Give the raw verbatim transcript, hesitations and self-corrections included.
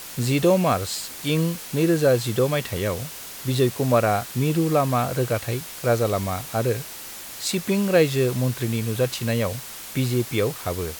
जिद' मार्च इं नैरोजा जिद' मायथाइयाव, विजय कुमारआ मिरु लामा रोगाथाइ राजालामा आरो शिपिं रायजो मन्थ्रिनि नुजाथिनायाव बि जे पिआव हाबो।